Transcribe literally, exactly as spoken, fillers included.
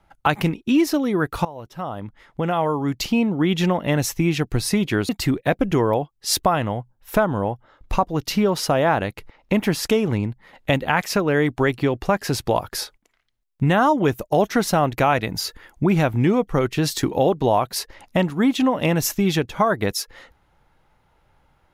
I can easily recall a time when our routine regional anesthesia procedures to epidural, spinal, femoral, popliteal sciatic, interscalene, and axillary brachial plexus blocks. Now, with ultrasound guidance, we have new approaches to old blocks and regional anesthesia targets